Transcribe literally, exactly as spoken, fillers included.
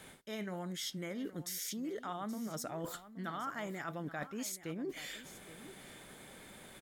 enorm schnell und viel Ahnung, also auch nah eine Avantgardistin.